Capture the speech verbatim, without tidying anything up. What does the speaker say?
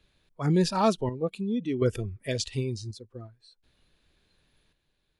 Why, Miss Osborne, what can you do with 'em? Asked Haynes in surprise.